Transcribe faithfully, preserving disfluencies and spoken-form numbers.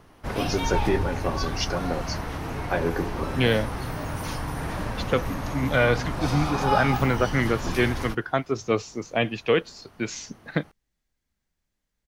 Und sind seitdem einfach so ein Standard-Teil geworden. Ja, yeah. Ich glaube, äh, es gibt, es ist eine von den Sachen, dass hier nicht mehr bekannt ist, dass es eigentlich Deutsch ist.